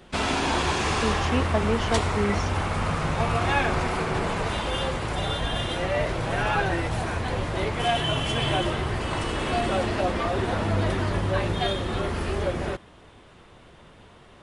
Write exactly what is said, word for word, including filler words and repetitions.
Включи Алиша Кейс.